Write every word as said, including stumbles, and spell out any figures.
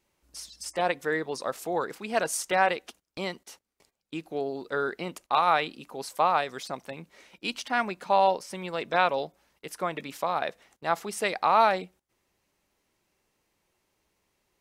static variables are for. If we had a static int equal, or int I equals five or something, each time we call simulate battle, it's going to be five. Now if we say I